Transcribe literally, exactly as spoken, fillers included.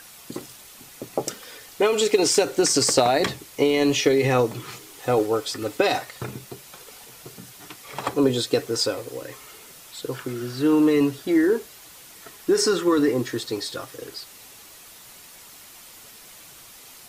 Now I'm just going to set this aside and show you how, how it works in the back. Let me just get this out of the way. So if we zoom in here, this is where the interesting stuff is.